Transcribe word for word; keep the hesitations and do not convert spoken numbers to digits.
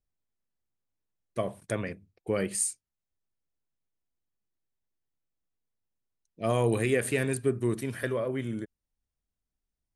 طب تمام كويس. اه، وهي فيها نسبة بروتين حلوة قوي.